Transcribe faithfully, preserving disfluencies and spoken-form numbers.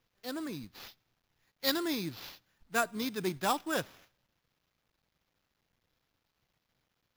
enemies. Enemies that need to be dealt with.